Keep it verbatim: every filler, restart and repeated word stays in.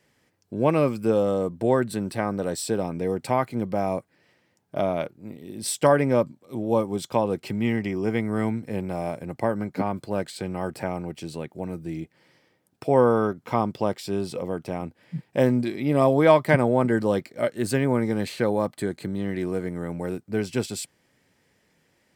one of the boards in town that I sit on, they were talking about uh, starting up what was called a community living room in uh, an apartment complex in our town, which is like one of the poorer complexes of our town. And, you know, we all kind of wondered, like, is anyone going to show up to a community living room where there's just a